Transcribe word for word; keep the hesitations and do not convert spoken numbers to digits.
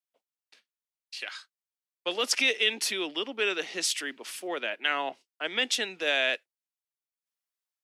Yeah. But let's get into a little bit of the history before that. Now, I mentioned that